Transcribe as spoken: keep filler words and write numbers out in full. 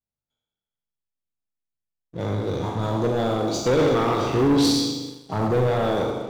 يعني احنا عندنا الاستاد، معانا فلوس، عندنا